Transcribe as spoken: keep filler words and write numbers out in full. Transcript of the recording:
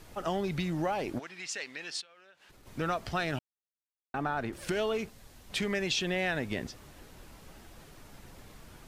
only be right. What did he say? Minnesota? They're not playing. I'm out of here. Philly, too many shenanigans.